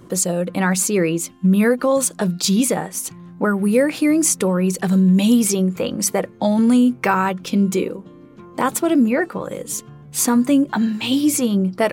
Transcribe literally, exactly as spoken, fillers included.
episode in our series, Miracles of Jesus, where we're hearing stories of amazing things that only God can do. That's what a miracle is. Something amazing that